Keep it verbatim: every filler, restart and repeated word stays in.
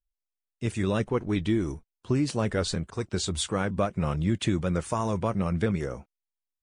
If you like what we do, please like us and click the subscribe button on YouTube and the follow button on Vimeo.